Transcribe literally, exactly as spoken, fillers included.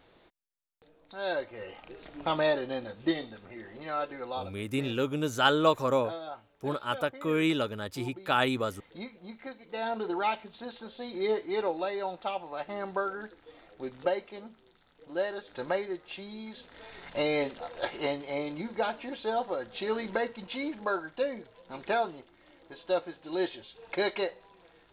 उमेदीन लग्न जाल्लो खरो, पूण आतां कळ्ळी लग्नाची ही काळी बाजू. lettuce, tomato, cheese, and and and you got yourself a chili bacon cheeseburger too. I'm telling you, this stuff is delicious. Cook it.